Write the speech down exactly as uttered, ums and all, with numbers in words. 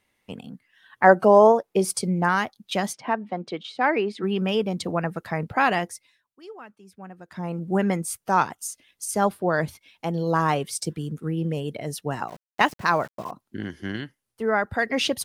Our goal is to not just have vintage saris remade into one-of-a-kind products. We want these one-of-a-kind women's thoughts, self-worth, and lives to be remade as well. That's powerful. Mm-hmm. Through our partnerships